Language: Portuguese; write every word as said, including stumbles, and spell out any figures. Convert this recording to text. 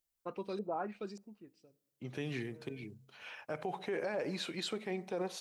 na totalidade fazia sentido, sabe? Entendi, entendi. É porque, é, isso, isso é que é interessante.